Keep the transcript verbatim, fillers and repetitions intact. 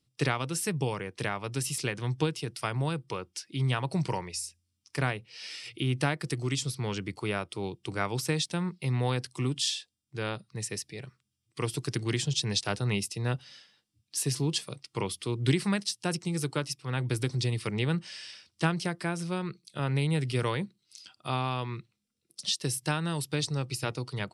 Трябва да се боря, трябва да си следвам пътя, това е моя път и няма компромис. Край. И тая категоричност, може би, която тогава усещам, е моят ключ да не се спирам. Просто категоричност, че нещата наистина се случват. Просто. Дори в момента, че тази книга, за която изпоменах, Бездъх на Дженифър Нивън, там тя казва, а, нейният герой а, ще стана успешна писателка някой